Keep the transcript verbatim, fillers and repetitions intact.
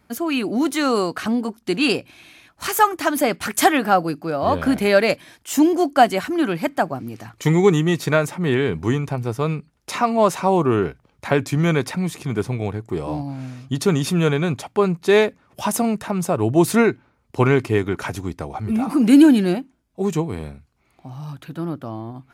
소위 우주 강국들이 화성 탐사에 박차를 가하고 있고요. 예. 그 대열에 중국까지 합류를 했다고 합니다. 중국은 이미 지난 삼 일 무인 탐사선 창어 사 호를 달 뒷면에 착륙시키는 데 성공을 했고요. 어. 이천이십 년에는 첫 번째 화성 탐사 로봇을 보낼 계획을 가지고 있다고 합니다. 음, 그럼 내년이네? 어, 그죠. 예. 아, 대단하다.